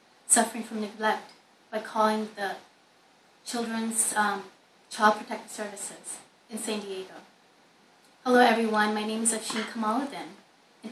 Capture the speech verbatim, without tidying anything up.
suffering from neglect by calling the Children's um, Child Protective Services in San Diego. Hello everyone, my name is Afshin Kamaluddin.